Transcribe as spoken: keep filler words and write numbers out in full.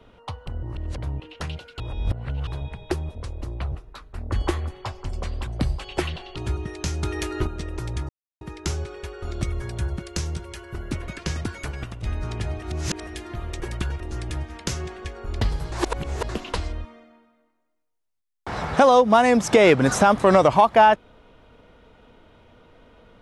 Hello, my name's Gabe, and it's time for another Hawkeye